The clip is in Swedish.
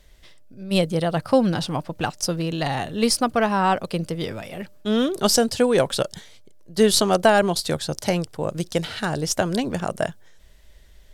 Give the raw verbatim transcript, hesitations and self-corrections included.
medieredaktioner som var på plats och ville lyssna på det här och intervjua er. Mm, och sen tror jag också, du som var där måste ju också ha tänkt på vilken härlig stämning vi hade.